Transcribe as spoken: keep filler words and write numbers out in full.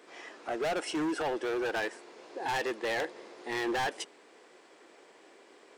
I've got a fuse holder that I've added there, and that